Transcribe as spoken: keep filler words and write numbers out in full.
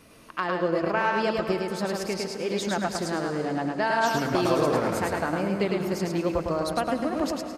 algo de rabia, porque tú sabes que él es un apasionado de la Navidad, Digo, exactamente, luces en Vigo por todas partes. Bueno, pues